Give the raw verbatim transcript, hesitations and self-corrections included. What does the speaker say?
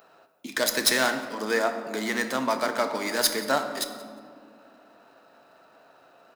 Ikastetxean, ordea, gehienetan bakarkako idazketa